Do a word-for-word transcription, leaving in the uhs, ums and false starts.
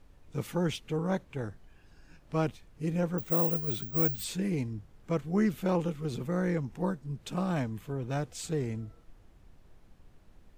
the first director, but he never felt it was a good scene. But we felt it was a very important time for that scene.